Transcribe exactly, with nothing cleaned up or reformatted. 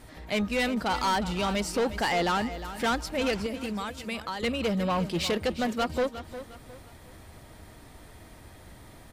M Q M का आज यौम सोग का ऐलान। फ्रांस में यकजहती मार्च में आलमी रहनुमाओं की शिरकत मुतवक्को।